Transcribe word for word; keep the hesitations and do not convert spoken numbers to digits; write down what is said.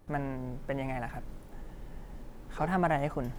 มันเป็นยังไงล่ะครับเขาทำอะไรให้คุณ